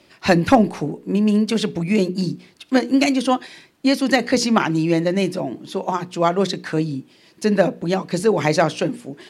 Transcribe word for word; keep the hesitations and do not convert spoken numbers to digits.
很痛苦，明明就是不愿意，不应该就说耶稣在客西马尼园的那种说哇，主啊，若是可以，真的不要，可是我还是要顺服。